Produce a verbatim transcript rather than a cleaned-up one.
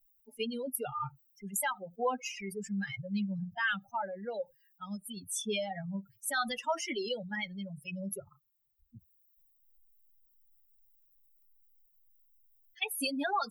肥牛卷，就是下火锅吃，就是买的那种很大块的肉，然后自己切，然后像在超市里也有卖的那种肥牛卷，还行，挺好